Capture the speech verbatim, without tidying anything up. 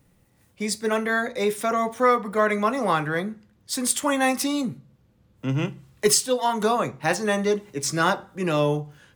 He's been under a federal probe regarding money laundering since twenty nineteen. Mm-hmm. It's still ongoing. Hasn't ended. It's not, you know,